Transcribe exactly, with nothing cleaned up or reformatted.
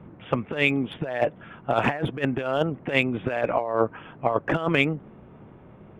some things that uh, has been done, things that are are coming.